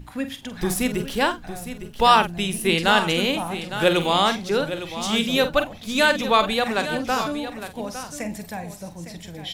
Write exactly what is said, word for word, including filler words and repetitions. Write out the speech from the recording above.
तुसी दिक्खेआ भारती सेना ने गलवान च चीनियें पर कि'यां जवाबी हमला कीता?